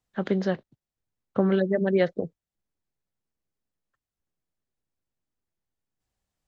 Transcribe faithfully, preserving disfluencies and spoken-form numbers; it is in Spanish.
a pensar. ¿Cómo la llamarías tú?